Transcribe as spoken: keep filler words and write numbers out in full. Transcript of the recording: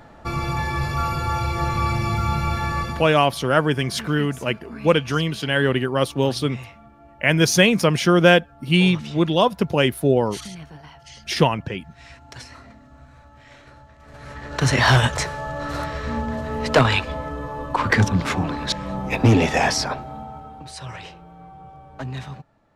Playoffs are everything screwed. Like, what a dream scenario to get Russ Wilson. And the Saints, I'm sure that he would love to play for Sean Payton. Does, does it hurt? Dying? Quicker than falling. You're nearly there, son. I'm sorry. I never...